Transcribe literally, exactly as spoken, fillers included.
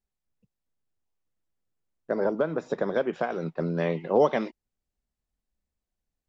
كان غلبان بس كان غبي فعلا. كان هو كان